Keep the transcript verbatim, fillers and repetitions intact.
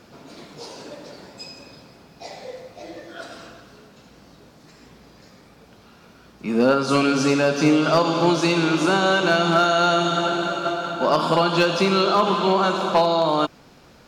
إذا زلزلت الأرض زلزالها وأخرجت الأرض أثقالها